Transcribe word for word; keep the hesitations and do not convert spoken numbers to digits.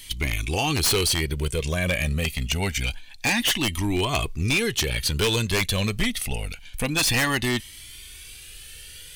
band, long associated with Atlanta and Macon, Georgia, actually grew up near Jacksonville and Daytona Beach, Florida. From this heritage